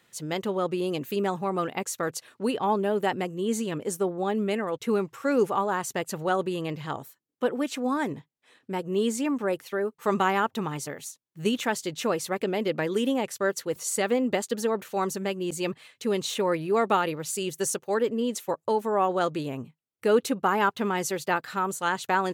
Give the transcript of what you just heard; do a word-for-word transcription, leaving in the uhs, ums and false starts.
As mental well-being and female hormone experts, we all know that magnesium is the one mineral to improve all aspects of well-being and health. But which one? Magnesium Breakthrough from Bioptimizers, the trusted choice recommended by leading experts with seven best-absorbed forms of magnesium to ensure your body receives the support it needs for overall well-being. Go to bioptimizers.com slash balance